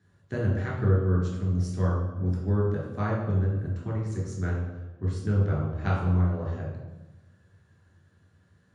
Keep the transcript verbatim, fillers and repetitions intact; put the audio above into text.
Then a packer emerged from the storm with word that five women and twenty-six men were snowbound half a mile ahead.